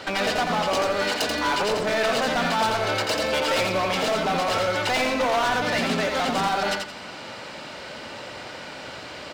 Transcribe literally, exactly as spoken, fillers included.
En el destapador, agujeros de tapar, y tengo mi soldador, tengo arte en destapar.